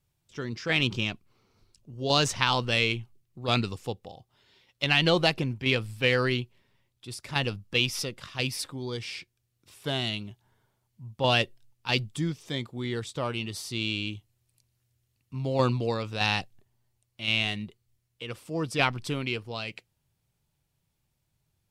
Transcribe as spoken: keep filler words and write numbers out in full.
during training camp was how they run to the football. And I know that can be a very just kind of basic high schoolish thing, but I do think we are starting to see more and more of that, and it affords the opportunity of, like,